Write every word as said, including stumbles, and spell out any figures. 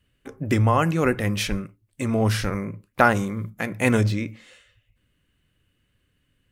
demand your attention, emotion, time, and energy